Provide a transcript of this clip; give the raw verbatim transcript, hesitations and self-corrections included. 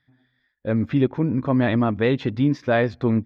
Ähm, viele Kunden kommen ja immer, welche Dienstleistung